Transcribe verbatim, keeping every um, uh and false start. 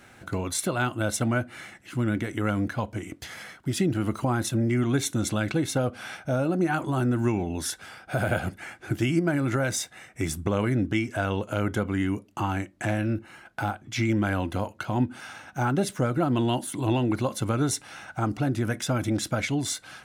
It's still out there somewhere if you want to get your own copy. We seem to have acquired some new listeners lately, so uh, let me outline the rules. Uh, the email address is blowin, B L O W I N, at gmail dot com. And this programme, and lots, along with lots of others, and plenty of exciting specials,